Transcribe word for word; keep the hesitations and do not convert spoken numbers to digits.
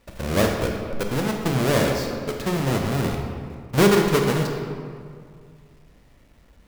and liked it, but one of them was, but two more money. Nobody took it.